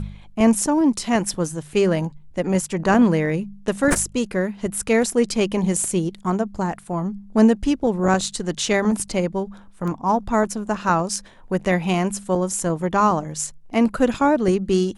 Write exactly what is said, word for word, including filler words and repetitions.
and so intense was the feeling that Mister Dunleary, the first speaker, had scarcely taken his seat on the platform when the people rushed to the chairman's table from all parts of the house with their hands full of silver dollars, and could hardly be